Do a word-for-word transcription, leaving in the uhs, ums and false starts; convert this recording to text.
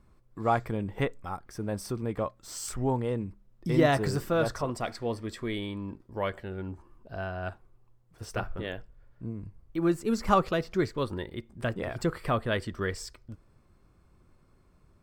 Raikkonen hit Max and then suddenly got swung in. Yeah, because the first Vettel. contact was between Raikkonen and uh, Verstappen. Yeah, mm. it was it was a calculated risk, wasn't it? it that, yeah. He took a calculated risk.